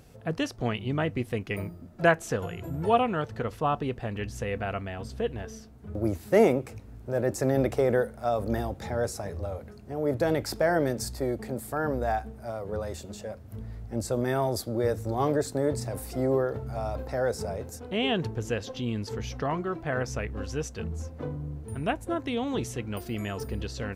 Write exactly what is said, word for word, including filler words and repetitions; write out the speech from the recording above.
At this point, you might be thinking, that's silly. What on earth could a floppy appendage say about a male's fitness? We think that it's an indicator of male parasite load. And we've done experiments to confirm that uh, relationship. And so males with longer snoods have fewer uh, parasites. And possess genes for stronger parasite resistance. And that's not the only signal females can discern.